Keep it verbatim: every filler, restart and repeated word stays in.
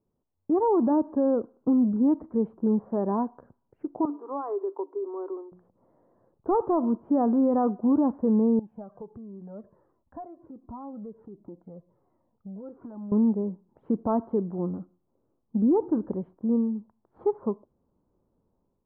Era odată un biet creștin sărac și cu o droaie de copii mărunți. Toată avuția lui era gura femeii și a copiilor, care țipau de fitece, guri flămânde și pace bună. Bietul creștin ce făcu?